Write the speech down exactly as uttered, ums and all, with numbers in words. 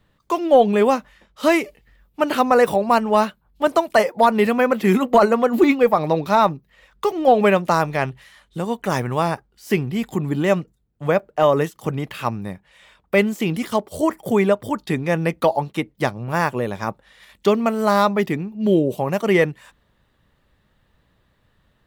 ก็งงเลยว่าเฮ้ยมันทำอะไรของมันวะมันต้องเตะบอลนี่ทำไมมันถือลูกบอลแล้วมันวิ่งไปฝั่งตรงข้ามก็งงไปตามๆกันแล้วก็กลายเป็นว่าสิ่งที่คุณวิลเลียมเว็บแอลลิสคนนี้ทำเนี่ยเป็นสิ่งที่เขาพูดคุยแล้วพูดถึงกันในเกาะอังกฤษอย่างมากเลยแหละครับจนมันลามไปถึงหมู่ของนักเรียน